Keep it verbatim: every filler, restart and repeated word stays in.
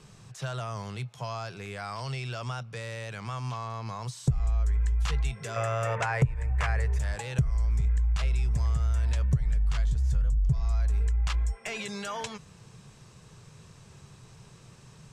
Tell her only partly, I only love my bed and my mom, I'm sorry. fifty dub, I even got it tatted on me. eighty-one, they'll bring the crashers to the party. And you know me.